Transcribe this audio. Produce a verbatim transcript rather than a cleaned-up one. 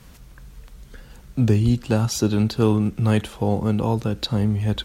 The heat lasted until nightfall, and all that time we had to